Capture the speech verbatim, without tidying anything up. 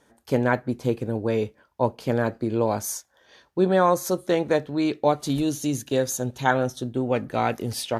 cannot be taken away or cannot be lost. We may also think that we ought to use these gifts and talents to do what God instructs